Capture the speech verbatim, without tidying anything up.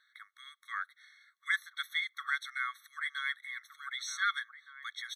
Ballpark. With the defeat, the Reds are now forty-nine and forty-seven, but just